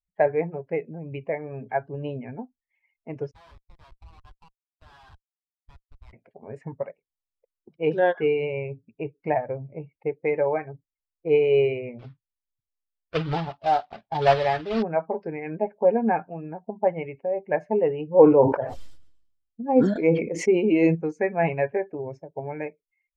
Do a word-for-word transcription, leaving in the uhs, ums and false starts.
tal vez no te no invitan a tu niño, ¿no? Entonces, como dicen por ahí. Claro. Este, es claro, este, pero bueno, eh, es más, a, a la grande en una oportunidad en la escuela, una, una compañerita de clase le dijo loca. Ay, sí, sí, entonces imagínate tú, o sea, cómo le,